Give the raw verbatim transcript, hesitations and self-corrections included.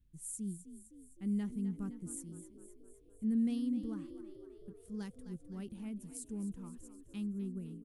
The sea, and nothing but the sea. In the main black, but flecked with white heads of storm-tossed, angry waves.